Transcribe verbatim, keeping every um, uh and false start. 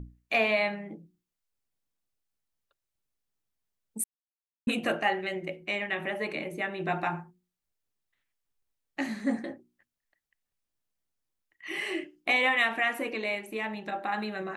Em, y totalmente, era una frase que decía mi papá. Era una frase que le decía a mi papá a mi mamá.